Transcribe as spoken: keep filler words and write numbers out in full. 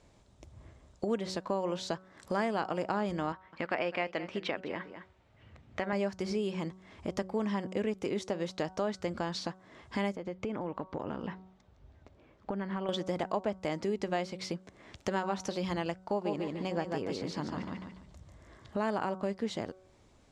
Uudessa koulussa Laila oli ainoa, joka ei käyttänyt hijabia. Tämä johti siihen, että kun hän yritti ystävystyä toisten kanssa, hänet jätettiin ulkopuolelle. Kun hän halusi tehdä opettajan tyytyväiseksi, tämä vastasi hänelle kovin negatiivisin sanoin. Laila alkoi kysellä,